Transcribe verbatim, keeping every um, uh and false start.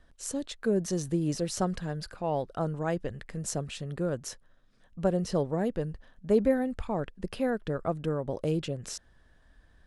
Such goods as these are sometimes called unripened consumption goods, but until ripened, they bear in part the character of durable agents.